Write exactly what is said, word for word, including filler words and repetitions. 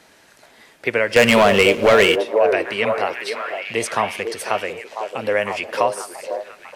People are genuinely worried about the impact this conflict is having on their energy costs,